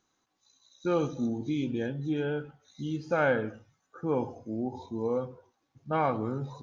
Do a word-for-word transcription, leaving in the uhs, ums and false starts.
这谷地连接伊塞克湖和纳伦河。